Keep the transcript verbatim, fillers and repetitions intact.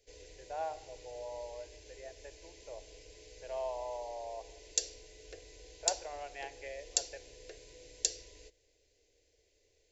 l'età, dopo l'esperienza e tutto, però tra l'altro non ho neanche una